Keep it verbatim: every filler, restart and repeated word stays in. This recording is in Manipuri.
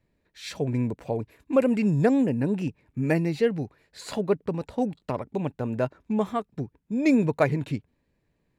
ꯁꯥꯎꯅꯤꯡꯕ ꯐꯥꯎꯏ ꯃꯔꯝꯗꯤ ꯅꯪꯅ ꯅꯪꯒꯤ ꯃꯦꯅꯦꯖꯔꯕꯨ ꯁꯧꯒꯠꯄ ꯃꯊꯧ ꯇꯥꯔꯛꯄ ꯃꯇꯝꯗ ꯃꯍꯥꯛꯄꯨ ꯅꯤꯡꯕ ꯀꯥꯏꯍꯟꯈꯤ꯫